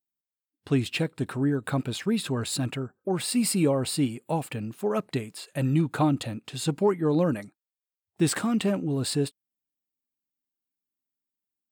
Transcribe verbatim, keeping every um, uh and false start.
Please check the Career Compass Resource Center or C C R C often for updates and new content to support your learning. This content will assist